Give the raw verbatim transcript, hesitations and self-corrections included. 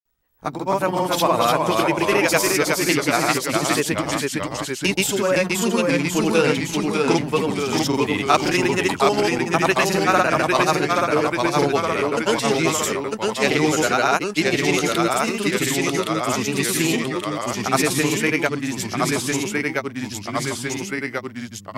Agora vamos falar sobre pregação. Isso é muito importante, como vamos aprender como apresentar a palavra. Antes disso, é mostrar e ministrar os ensinos, as pregações, as pregações, as pregações.